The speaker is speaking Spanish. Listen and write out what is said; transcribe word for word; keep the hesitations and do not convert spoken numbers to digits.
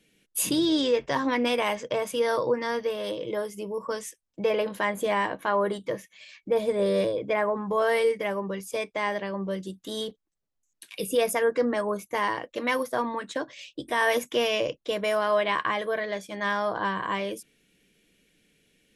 Sí, de todas maneras, ha sido uno de los dibujos de la infancia favoritos, desde Dragon Ball, Dragon Ball Z, Dragon Ball G T. Eh, Sí, es algo que me gusta, que me ha gustado mucho y cada vez que, que veo ahora algo relacionado a, a eso,